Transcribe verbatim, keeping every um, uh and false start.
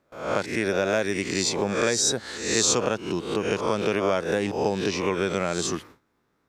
a partire dall'area di crisi complessa e soprattutto per quanto riguarda il ponte ciclopedonale sul